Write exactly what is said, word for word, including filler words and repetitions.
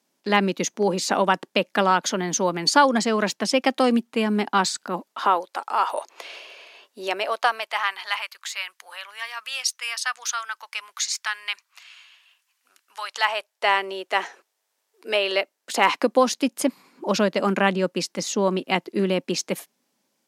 Lämmityspuuhissa ovat Pekka Laaksonen Suomen saunaseurasta sekä toimittajamme Asko Hauta-aho. Ja me otamme tähän lähetykseen puheluja ja viestejä savusaunakokemuksistanne. Voit lähettää niitä meille sähköpostitse. Osoite on radio piste suomi ät yle piste